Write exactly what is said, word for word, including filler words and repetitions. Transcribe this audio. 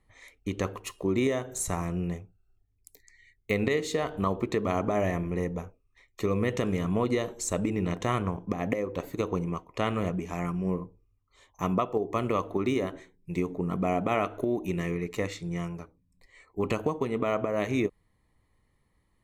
itakuchukulia saa nne. Endesha na upite barabara ya Mleba kilomita mia moja sabini na tano, baadaye utafika kwenye makutano ya Biharamulo ambapo upande wa kulia ndio kuna barabara kuu inayoelekea Shinyanga. Utakuwa kwenye barabara hiyo